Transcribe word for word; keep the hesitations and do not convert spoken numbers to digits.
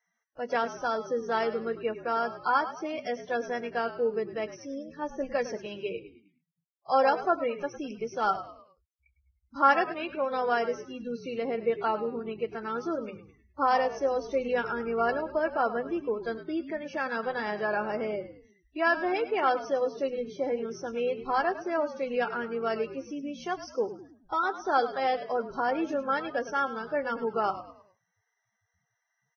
पचास साल से ज़ायद उम्र के अफराद आज से एस्ट्राज़ेनेका कोविड वैक्सीन हासिल कर सकेंगे। और अब खबरें तफसील के साथ। भारत में कोरोना वायरस की दूसरी लहर बेकाबू होने के तनाजुर में भारत से ऑस्ट्रेलिया आने वालों पर पाबंदी को तनकीद का निशाना बनाया जा रहा है। याद रहे कि आज से ऑस्ट्रेलियन शहरियों समेत भारत से ऑस्ट्रेलिया आने वाले किसी भी शख्स को पाँच साल कैद और भारी जुर्माने का सामना करना होगा।